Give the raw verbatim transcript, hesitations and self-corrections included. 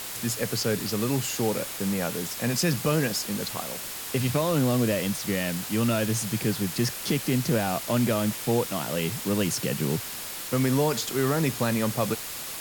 This episode is a little shorter than the others, and it says bonus in the title. If you're following along with our Instagram, you'll know this is because we've just kicked into our ongoing fortnightly release schedule. When we launched, we were only planning on publishing